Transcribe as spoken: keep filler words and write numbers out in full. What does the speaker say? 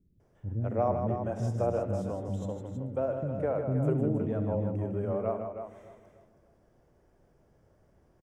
Rabbmästaren som, som verkar förmodligen har Gud att göra.